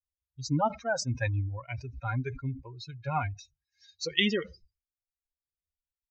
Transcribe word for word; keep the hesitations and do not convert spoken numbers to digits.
was not present anymore at the time the composer died. So either